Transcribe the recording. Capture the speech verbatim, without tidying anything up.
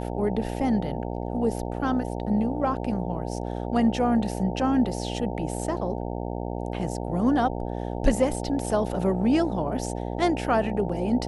or defendant who is promised a new rocking horse when Jarndyce and Jarndyce should be settled, has grown up, possessed himself of a real horse, and trotted away into